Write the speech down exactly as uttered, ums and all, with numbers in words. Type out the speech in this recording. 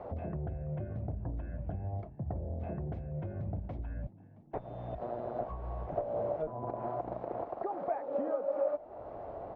Come back here.